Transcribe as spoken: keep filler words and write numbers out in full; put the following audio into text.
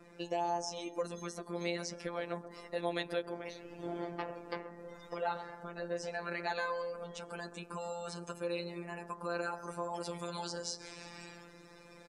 Sí, por supuesto comida, así que bueno, es momento de comer. Hola, buenas vecinas, me regala un, un chocolatico santafereño y una arepa cuadrada, por favor, son famosas.